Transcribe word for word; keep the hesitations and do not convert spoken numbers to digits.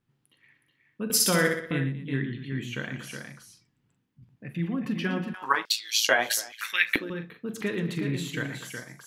Let's start in your E Q Strengths. If you want to jump right to your strengths, click, click. Let's get into these strengths.